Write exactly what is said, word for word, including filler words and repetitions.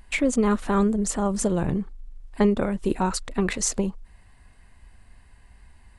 Adventurers now found themselves alone, and Dorothy asked anxiously,